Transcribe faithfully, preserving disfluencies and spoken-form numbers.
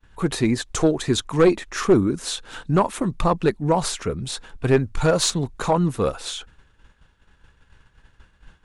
Socrates taught his great truths not from public rostrums, but in personal converse.